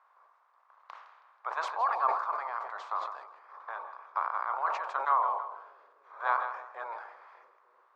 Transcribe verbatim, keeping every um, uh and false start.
But this morning I'm coming after something, and I, I want you to know that in